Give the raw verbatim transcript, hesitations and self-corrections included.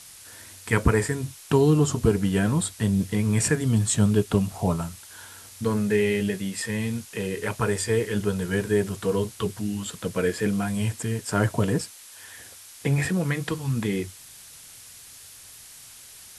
que aparecen todos los supervillanos en, en esa dimensión de Tom Holland, donde le dicen, eh, aparece el Duende Verde, Doctor Octopus, o te aparece el man este, ¿sabes cuál es? En ese momento donde